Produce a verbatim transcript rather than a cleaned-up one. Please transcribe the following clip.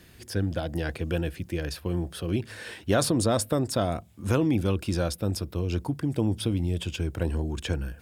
Chcem dať nejaké benefity aj svojmu psovi. Ja som zástanca, veľmi veľký zástanca toho, že kúpim tomu psovi niečo, čo je preňho určené.